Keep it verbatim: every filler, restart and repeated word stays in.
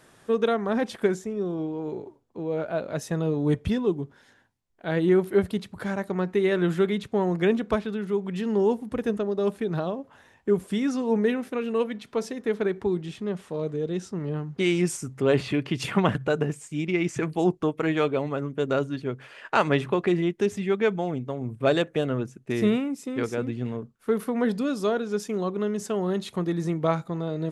no dramático, assim, o, o, a, a cena, o epílogo. Aí eu, eu fiquei tipo, caraca, eu matei ela. Eu joguei, tipo, uma grande parte do jogo de novo pra tentar mudar o final. Eu fiz o, o mesmo final de novo e, tipo, aceitei. Eu falei, pô, o destino é foda, era isso mesmo. Que isso, tu achou que tinha matado a Ciri e aí você voltou pra jogar um, mais um pedaço do jogo. Ah, mas de qualquer jeito esse jogo é bom, então vale a pena você ter Sim, sim, jogado sim. de novo. Foi, foi umas duas horas, assim, logo na missão antes, quando eles embarcam na, na